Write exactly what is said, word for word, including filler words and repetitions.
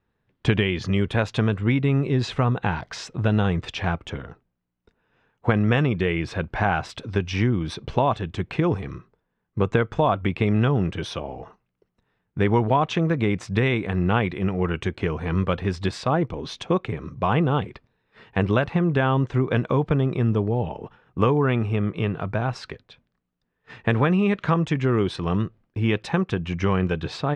Today's New Testament reading is from Acts, the ninth chapter. When many days had passed, the Jews plotted to kill him, but their plot became known to Saul. They were watching the gates day and night in order to kill him, but his disciples took him by night and let him down through an opening in the wall, lowering him in a basket. And when he had come to Jerusalem, he attempted to join the disciples.